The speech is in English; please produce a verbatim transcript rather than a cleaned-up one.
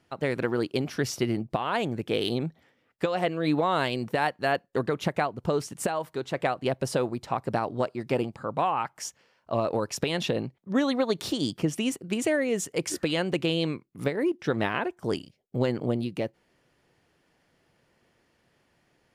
out there that are really interested in buying the game, go ahead and rewind that, that, or go check out the post itself. Go check out the episode we talk about what you're getting per box uh, or expansion. Really, really key, because these these areas expand the game very dramatically when when you get